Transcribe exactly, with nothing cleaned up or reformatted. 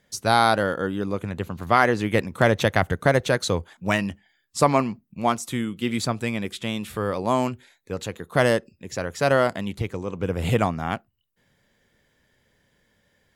that, or, or you're looking at different providers, you're getting credit check after credit check. So when someone wants to give you something in exchange for a loan, they'll check your credit, et cetera, et cetera, and you take a little bit of a hit on that.